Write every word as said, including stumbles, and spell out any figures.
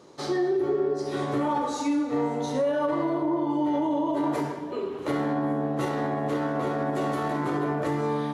Promise you won't tell.